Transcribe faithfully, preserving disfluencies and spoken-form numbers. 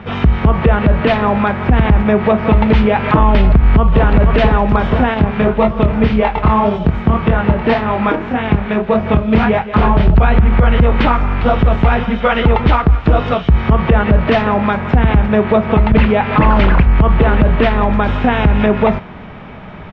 I'm down to down my time and what's on me I own. I'm down to down my time and what's on me I own. I'm down to down my time and what's on me I own. Why you running your cock sucker? Why you running your cock sucker? I'm down to down my time and what's on me I own. I'm down to down my time and what's